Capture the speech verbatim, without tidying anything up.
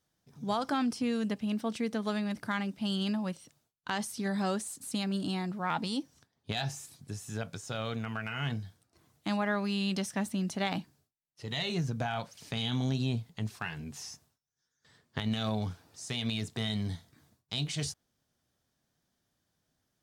Welcome to The Painful Truth of Living with Chronic Pain with us, your hosts, Sammy and Robbie. Yes, this is episode number nine. And what are we discussing today? Today is about family and friends. I know Sammy has been anxious